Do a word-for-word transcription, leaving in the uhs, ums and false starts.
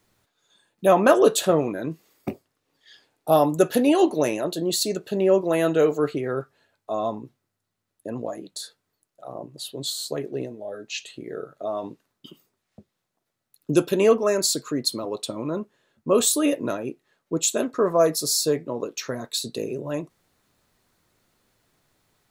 Now, melatonin, um, the pineal gland, and you see the pineal gland over here um, in white. Um, this one's slightly enlarged here. Um, the pineal gland secretes melatonin, mostly at night, which then provides a signal that tracks day length.